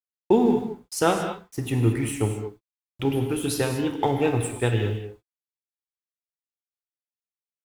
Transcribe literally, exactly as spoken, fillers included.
Oh, ça, c'est une locution dont on peut se servir envers un supérieur.